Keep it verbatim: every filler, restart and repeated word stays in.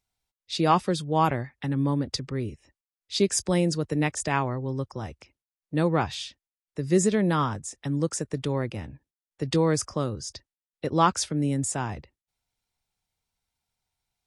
She offers water and a moment to breathe. She explains what the next hour will look like. No rush. The visitor nods and looks at the door again. The door is closed. It locks from the inside.